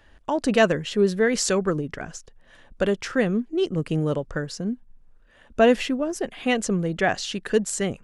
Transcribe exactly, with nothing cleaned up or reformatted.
Altogether, she was very soberly dressed, but a trim, neat-looking little person. But if she wasn't handsomely dressed, she could sing.